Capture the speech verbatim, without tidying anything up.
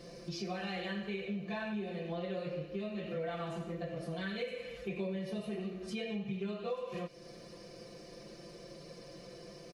y llevar adelante un cambio en el modelo de gestión del programa de asistentes personales, que comenzó siendo un piloto, pero